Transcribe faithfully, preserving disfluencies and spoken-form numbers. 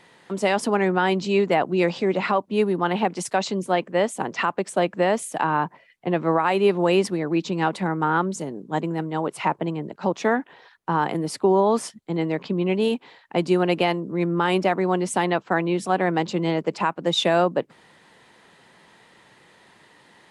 I also want to remind you that we are here to help you. We want to have discussions like this on topics like this uh, in a variety of ways. We are reaching out to our moms and letting them know what's happening in the culture, uh, in the schools, and in their community. I do want to again remind everyone to sign up for our newsletter. I mentioned it at the top of the show, but